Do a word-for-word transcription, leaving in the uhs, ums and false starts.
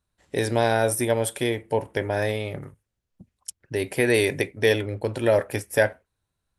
Es más, digamos que por tema de, de que de, de, de algún controlador que esté